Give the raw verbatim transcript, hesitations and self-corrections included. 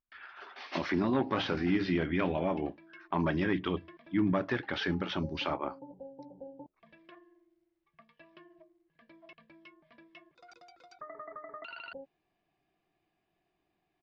Al final del passadís hi havia el lavabo, amb banyera i tot, i un vàter que sempre s'embussava.